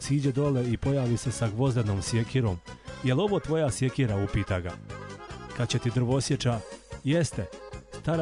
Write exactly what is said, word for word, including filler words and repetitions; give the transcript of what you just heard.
siđe dole i pojavi se sa gvozdenom sjekirom. Jel ovo tvoja sjekira, upita ga. Kad će ti drvosječa? Jeste.